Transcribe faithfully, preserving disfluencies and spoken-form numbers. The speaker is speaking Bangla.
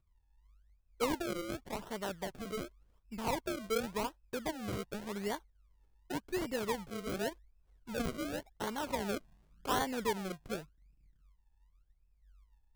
এই ধরনের কষাবার দেখাবে ভারতের বেলগা এবং মৃতহারিয়া ইকুয়েডরের জীবনে ব্রাজিলের আমাজনের কায়ানোদের মধ্যে।